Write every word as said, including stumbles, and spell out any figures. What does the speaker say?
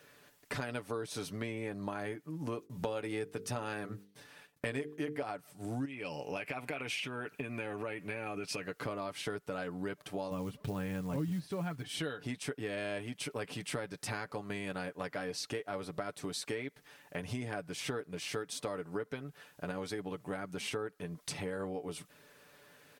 kind of versus me and my buddy at the time. And it, it got real. Like, I've got a shirt in there right now that's like a cutoff shirt that I ripped while I was playing. Like, oh, you still have the shirt? He, tr- yeah, he tr- like he tried to tackle me, and I like I escaped. I was about to escape, and he had the shirt, and the shirt started ripping, and I was able to grab the shirt and tear what was.